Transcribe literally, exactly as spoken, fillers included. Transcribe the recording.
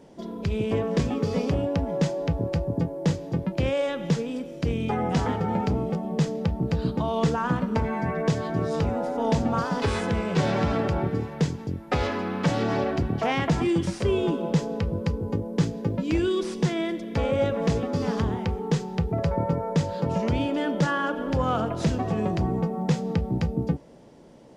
Everything, everything I need, all I need is you for myself. Can't you see? You spend every night dreaming about what to do.